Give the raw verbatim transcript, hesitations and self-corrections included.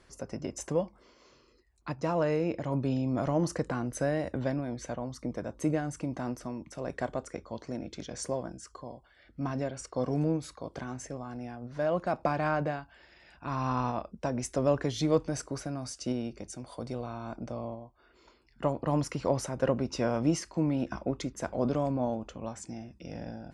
v podstate detstvo. A ďalej robím rómske tance, venujem sa rómskym, teda cigánskym tancom celej Karpatskej kotliny, čiže Slovensko, Maďarsko, Rumunsko, Transylvánia, veľká paráda a takisto veľké životné skúsenosti, keď som chodila do rómskych osad robiť výskumy a učiť sa od Rómov, čo vlastne je